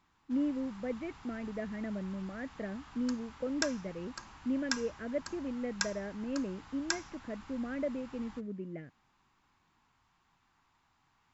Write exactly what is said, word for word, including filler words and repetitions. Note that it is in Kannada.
ನೀವು ಬಜೆಟ್ ಮಾಡಿದ ಹಣವನ್ನು ಮಾತ್ರ ನೀವು ಕೊಂಡೊಯ್ದರೆ ನಿಮಗೆ ಅಗತ್ಯವಿಲ್ಲದರ ಮೇಲೆ ಇನ್ನಷ್ಟು ಖರ್ಚು ಮಾಡಬೇಕೆನಿಸುವುದಿಲ್ಲ.